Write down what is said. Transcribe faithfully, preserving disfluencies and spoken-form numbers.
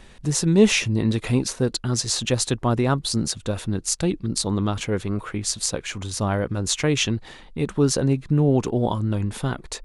This omission indicates that, as is suggested by the absence of definite statements on the matter of increase of sexual desire at menstruation, it was an ignored or unknown fact.